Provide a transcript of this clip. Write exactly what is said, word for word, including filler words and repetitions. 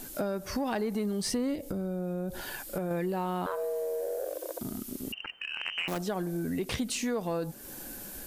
euh, pour aller dénoncer euh, euh, la, on va dire le, l'écriture